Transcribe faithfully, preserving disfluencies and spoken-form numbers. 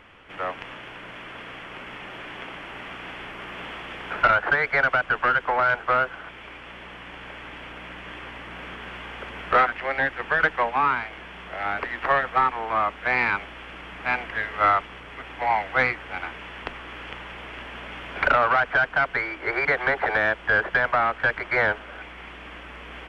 So. Uh, say again about the vertical lines, Buzz. Raj, when there's a vertical line, uh, these horizontal uh, bands tend to uh, put small waves in it. Uh, right, I copy. He didn't mention that. Uh, stand by, I'll check again.